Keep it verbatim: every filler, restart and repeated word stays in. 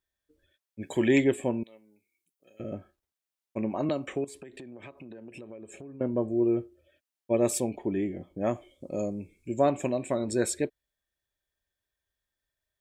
ein Kollege von, äh, von einem anderen Prospect, den wir hatten, der mittlerweile Full-Member wurde, war das so ein Kollege. Ja? Ähm, wir waren von Anfang an sehr skeptisch.